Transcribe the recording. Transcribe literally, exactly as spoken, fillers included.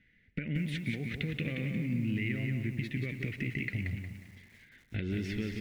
bei uns gemacht hat. Leon, wie bist du überhaupt auf die Idee gekommen? Also es war